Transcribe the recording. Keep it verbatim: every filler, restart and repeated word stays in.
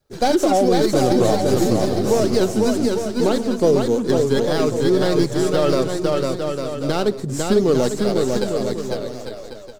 That's always been a problem. Well, yes, well, yes. My proposal is that Al, you and I need to start up, start up, not a consumer like that.